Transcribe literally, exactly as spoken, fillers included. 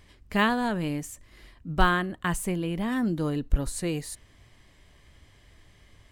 cada vez van acelerando el proceso.